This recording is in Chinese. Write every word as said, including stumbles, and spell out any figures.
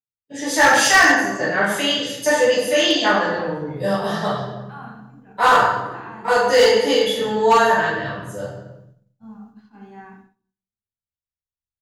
就是像扇子在那儿飞，在水里飞一样的那种鱼啊。嗯，听着挺可啊爱的。啊，对，可以去摸它那样子。嗯，好呀。